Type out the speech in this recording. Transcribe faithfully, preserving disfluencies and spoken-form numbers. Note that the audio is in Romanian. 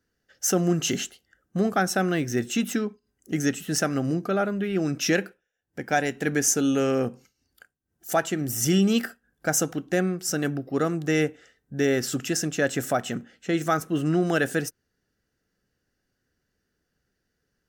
să muncești. Munca înseamnă exercițiu, exercițiu înseamnă muncă la rândul ei, e un cerc pe care trebuie să-l facem zilnic ca să putem să ne bucurăm de, de succes în ceea ce facem. Și aici v-am spus, nu mă refer